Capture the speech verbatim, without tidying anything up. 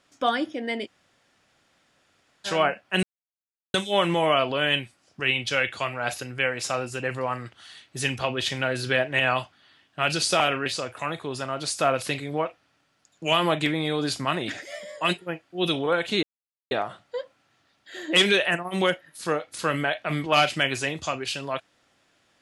spike and then it... That's um, right. And the more and more I learn reading Joe Conrath and various others that everyone is in publishing knows about now, and I just started Riverside Chronicles and I just started thinking, what? Why am I giving you all this money? I'm doing all the work here. Yeah. Even to, and I'm working for for a, ma a large magazine publisher. And like